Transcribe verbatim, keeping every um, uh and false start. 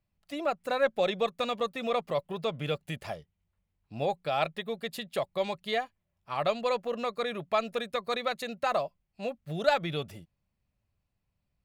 ଅତି ମାତ୍ରାରେ ପରିବର୍ତ୍ତନ ପ୍ରତି ମୋର ପ୍ରକୃତ ବିରକ୍ତି ଥାଏ। ମୋ କାର୍‌ଟିକୁ କିଛି ଚକମକିଆ, ଆଡ଼ମ୍ବରପୂର୍ଣ୍ଣ କରି ରୂପାନ୍ତରିତ କରିବା ଚିନ୍ତାର ମୁଁ ପୂରା ବିରୋଧୀ।